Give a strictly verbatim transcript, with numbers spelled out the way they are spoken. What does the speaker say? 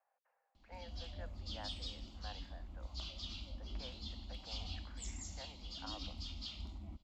Pienso que Piatti Manifesto, The Case Against Christianity album.